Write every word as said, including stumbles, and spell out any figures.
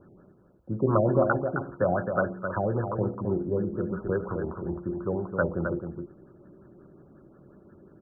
Die Gemeinde Ansichtsberg weist keine kontinuierliche Bevölkerungsentwicklung seit dem